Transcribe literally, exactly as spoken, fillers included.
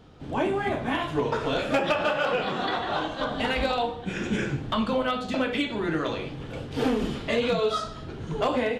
Why are you wearing a bathrobe, Cliff? And I go, I'm going out to do my paper route early. And he goes, okay.